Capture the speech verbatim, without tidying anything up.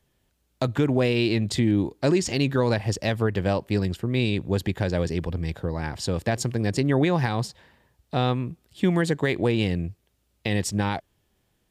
a good way into at least any girl that has ever developed feelings for me was because I was able to make her laugh. So if that's something that's in your wheelhouse, um, humor is a great way in, and it's not